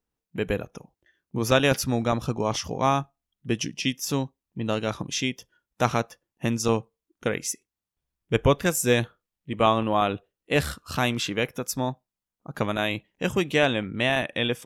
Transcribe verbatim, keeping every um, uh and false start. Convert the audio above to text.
בבלאטור. גוזלי עצמו הוא גם חגורה שחורה בג'ו-ג'יטסו מדרגה חמישית תחת הנזו גרייסי. בפודקאסט זה דיברנו על איך חיים שיווק את עצמו, הכוונה היא איך הוא הגיע ל-מאה אלף